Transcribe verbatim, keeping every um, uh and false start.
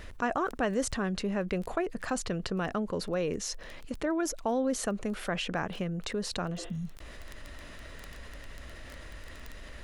I ought by this time to have been quite accustomed to my uncle's ways, yet there was always something fresh about him to astonish me.